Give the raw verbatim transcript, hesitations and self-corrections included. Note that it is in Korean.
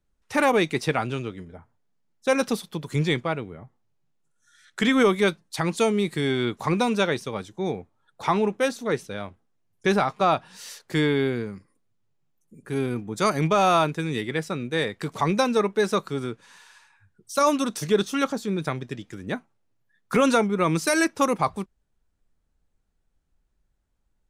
테라바이트께 제일 안정적입니다. 셀렉터 속도도 굉장히 빠르고요. 그리고 여기가 장점이 그 광단자가 있어가지고 광으로 뺄 수가 있어요. 그래서 아까 그, 그 뭐죠? 앵바한테는 얘기를 했었는데 그 광단자로 빼서 그 사운드로 두 개로 출력할 수 있는 장비들이 있거든요. 그런 장비로 하면 셀렉터를 바꿀